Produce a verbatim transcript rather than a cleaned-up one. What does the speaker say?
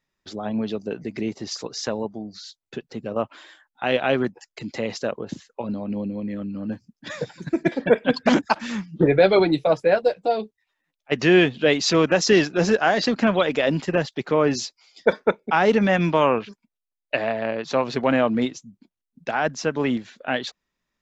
language, or the, the greatest syllables put together. I, I would contest it with oh no no no no no no. You remember when you first heard it, though? I do. Right. So this is this is. I actually kind of want to get into this because I remember. Uh, it's obviously one of our mates' dads, I believe, actually